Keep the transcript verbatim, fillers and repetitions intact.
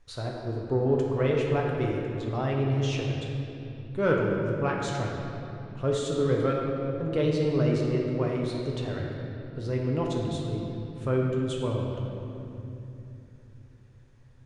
Sag, with a broad, greyish-black beard, was lying in his shirt, girdled with a black strap, close to the river and gazing lazily at the waves of the Terek as they monotonously foamed and swirled.